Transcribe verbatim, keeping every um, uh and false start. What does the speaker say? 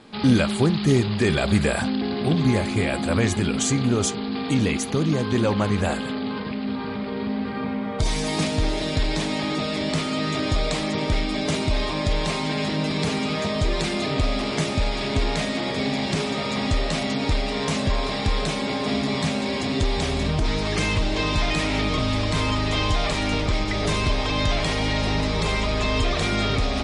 La fuente de la vida. Un viaje a través de los siglos y la historia de la humanidad.